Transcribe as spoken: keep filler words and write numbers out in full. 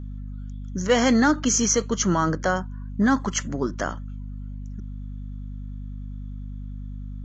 वह न किसी से कुछ मांगता न कुछ बोलता।